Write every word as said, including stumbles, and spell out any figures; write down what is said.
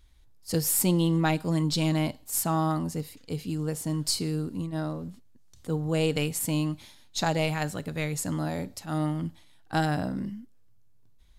So singing Michael and Janet songs, if if you listen to, you know, the way they sing, Sade has like a very similar tone. Um,